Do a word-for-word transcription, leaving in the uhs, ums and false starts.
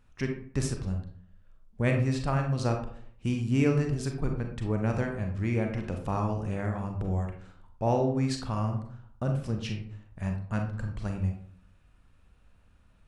strict discipline. When his time was up, he yielded his equipment to another and re-entered the foul air on board, always calm, unflinching, and uncomplaining.